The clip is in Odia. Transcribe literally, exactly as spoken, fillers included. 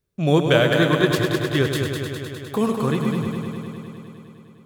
ମୋ ବ୍ୟାଗ୍‌ରେ ଗୋଟେ ଝିଟିପିଟି ଅଛି, କ'ଣ କରିବି ମୁଁ?